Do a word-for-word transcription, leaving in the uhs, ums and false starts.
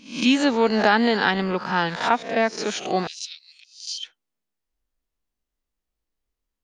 Diese wurden dann in einem lokalen Kraftwerk zur Stromerzeugung genutzt.